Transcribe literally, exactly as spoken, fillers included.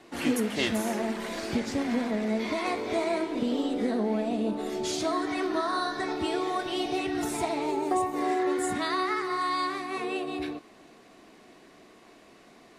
Kids, kids. Teach them well and let them lead the way. Show them all the beauty they possess inside.